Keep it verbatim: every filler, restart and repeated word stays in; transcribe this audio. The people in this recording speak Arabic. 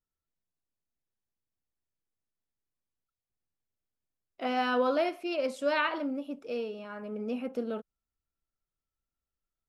آه والله في شوية عقل من ناحية ايه، يعني من ناحية اللي